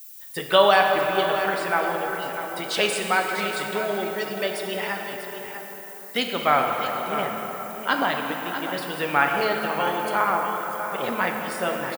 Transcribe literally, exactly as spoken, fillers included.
to go after being the person I want to be, to chasing my dreams, to doing what really makes me happy. Think about it. Damn, I might have been thinking this was in my head the whole time, but it might be something I